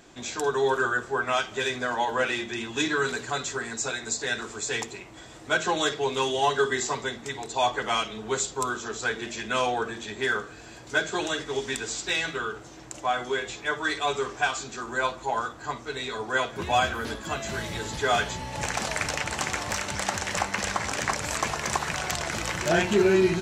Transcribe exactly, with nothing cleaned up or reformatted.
In short order, if we're not getting there already, the leader in the country in setting the standard for safety. Metrolink will no longer be something people talk about in whispers or say, did you know or did you hear? Metrolink will be the standard by which every other passenger rail car company or rail provider in the country is judged. Thank you, ladies.